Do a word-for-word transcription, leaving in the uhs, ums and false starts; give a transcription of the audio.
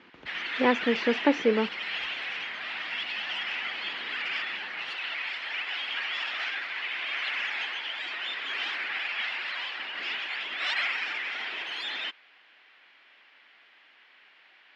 Ясно, все, спасибо.